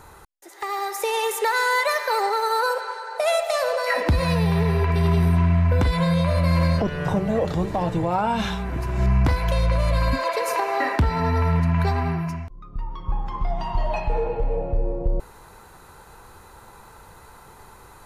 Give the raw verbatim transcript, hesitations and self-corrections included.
อดทนเลยอดทนต่อสิวะ